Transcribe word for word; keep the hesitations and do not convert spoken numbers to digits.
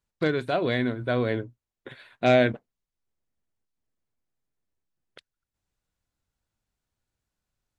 Pero está bueno, está bueno. A ver,